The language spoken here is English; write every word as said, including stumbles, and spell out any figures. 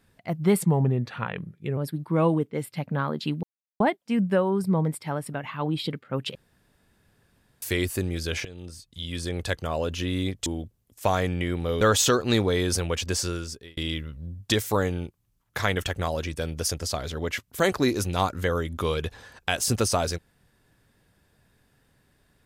At this moment in time, you know, as we grow with this technology, what do those moments tell us about how we should approach it? Faith in musicians using technology to find new modes. There are certainly ways in which this is a different kind of technology than the synthesizer, which frankly is not very good at synthesizing.